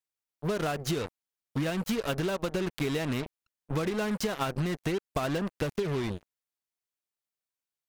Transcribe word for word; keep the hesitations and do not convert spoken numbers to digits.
व राज्य यांची अदलाबदल केल्याने वडिलांच्या आज्ञेचे पालन कसे होईल?